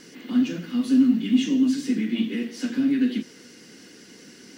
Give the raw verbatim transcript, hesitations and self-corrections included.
Ancak havzanın geniş olması sebebiyle Sakarya'daki